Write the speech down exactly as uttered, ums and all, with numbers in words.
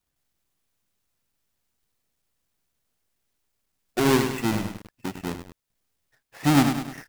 Uy, sí, sí, sí. Sí,